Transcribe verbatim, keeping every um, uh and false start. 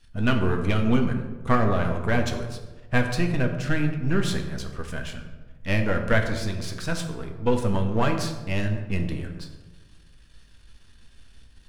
A number of young women, Carlisle graduates, have taken up trained nursing as a profession and are practicing successfully both among whites and Indians.